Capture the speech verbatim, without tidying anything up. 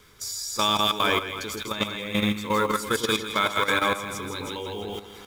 saw like just playing games or especially Clash Royale since it went global.